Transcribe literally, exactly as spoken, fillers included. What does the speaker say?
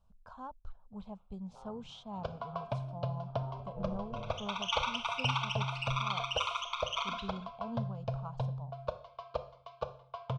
cup would have been so shattered in its fall that no further piecing of its parts would be in any way possible.